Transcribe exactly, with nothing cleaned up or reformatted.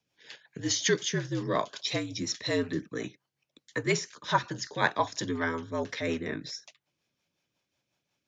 and the structure of the rock changes permanently, and this happens quite often around volcanoes.